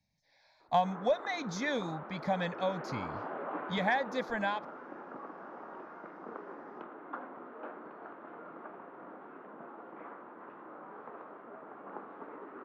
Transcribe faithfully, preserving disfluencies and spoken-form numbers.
Um, what made you become an O T? You had different op.